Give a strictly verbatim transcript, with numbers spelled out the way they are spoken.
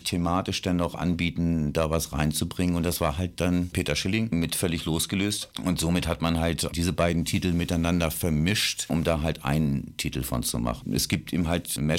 thematisch dann auch anbieten, da was reinzubringen. Und das war halt dann Peter Schilling mit Völlig losgelöst. Und somit hat man halt diese beiden Titel miteinander vermischt, um da halt einen Titel von zu machen. Es gibt ihm halt